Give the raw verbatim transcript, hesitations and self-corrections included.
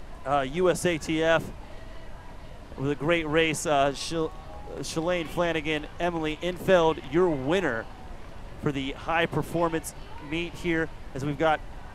uh, U S A T F with a great race. Uh, Shal Shalane Flanagan, Emily Infeld, your winner for the high performance meet here, as we've got